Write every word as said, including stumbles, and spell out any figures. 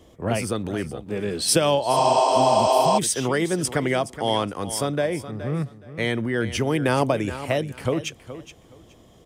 Right. This is unbelievable. Right. It is. So uh, oh, the Chiefs and Ravens coming up on, on Sunday. Mm-hmm. And we are joined now by the head coach